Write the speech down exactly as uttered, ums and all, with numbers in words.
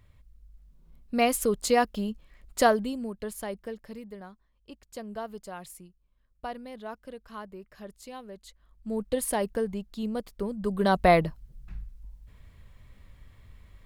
ਮੈਂ ਸੋਚਿਆ ਕੀ ਚੱਲਦੀ ਮੋਟਰਸਾਈਕਲ ਖ਼ਰੀਦਣਾ ਇੱਕ ਚੰਗਾ ਵਿਚਾਰ ਸੀ, ਪਰ ਮੈਂ ਰੱਖ ਰਖਾਅ ਦੇ ਖ਼ਰਚਿਆਂ ਵਿੱਚ ਮੋਟਰਸਾਈਕਲ ਦੀ ਕੀਮਤ ਤੋਂ ਦੁੱਗਣਾ ਪੈਡ